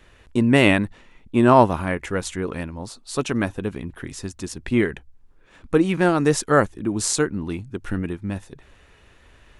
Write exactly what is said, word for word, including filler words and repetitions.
In man, in all the higher terrestrial animals, such a method of increase has disappeared. But even on this earth, it was certainly the primitive method.